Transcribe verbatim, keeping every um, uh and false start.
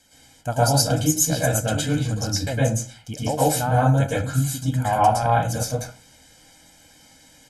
Daraus ergibt sich als natürliche Konsequenz die Aufnahme der künftigen K H in das Vertrag.